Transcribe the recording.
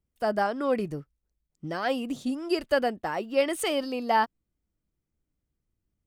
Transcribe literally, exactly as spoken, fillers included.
ತದ ನೋಡಿದು ನಾ ಇದ್ ಹಿಂಗಿರ್ತದಂತ ಎಣಸೇ ಇರ್ಲಿಲ್ಲಾ.